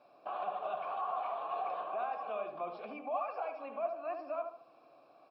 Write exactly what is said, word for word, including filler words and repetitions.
That's not his mugshot. He was actually busted. This is up.